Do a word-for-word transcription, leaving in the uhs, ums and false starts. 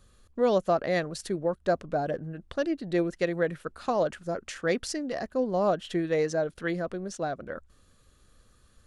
Marilla thought Anne was too worked up about it and had plenty to do with getting ready for college without traipsing to Echo Lodge two days out of three helping Miss Lavendar.